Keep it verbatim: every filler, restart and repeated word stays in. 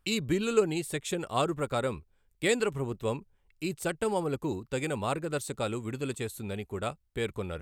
ఈ బిల్లులోని సెక్షన్ ఆరు ప్రకారం కేంద్ర ప్రభుత్వం ఈ చట్టం అమలుకు తగిన మార్గదర్శకాలు విడుదల చేస్తుందని కూడా పేర్కొన్నారు.